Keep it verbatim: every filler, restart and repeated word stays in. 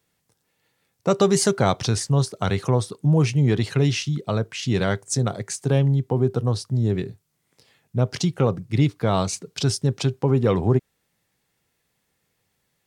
Tato vysoká přesnost a rychlost umožňují rychlejší a lepší reakci na extrémní povětrnostní jevy. Například Greavecast přesně předpověděl hurikán